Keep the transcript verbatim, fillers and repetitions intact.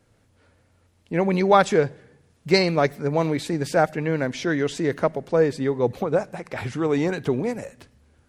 You know, when you watch a game like the one we see this afternoon, I'm sure you'll see a couple plays and you'll go, boy, that, that guy's really in it to win it.